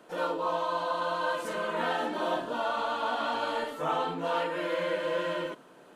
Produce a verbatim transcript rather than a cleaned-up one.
The water and the light from thy river.